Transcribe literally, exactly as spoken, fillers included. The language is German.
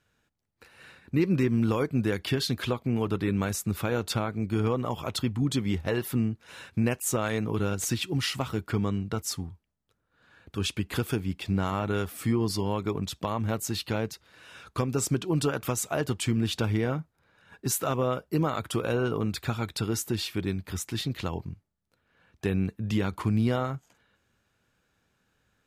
Neben dem Läuten der Kirchenglocken oder den meisten Feiertagen gehören auch Attribute wie helfen, nett sein oder sich um Schwache kümmern dazu. Durch Begriffe wie Gnade, Fürsorge und Barmherzigkeit kommt das mitunter etwas altertümlich daher, ist aber immer aktuell und charakteristisch für den christlichen Glauben. Denn Diakonia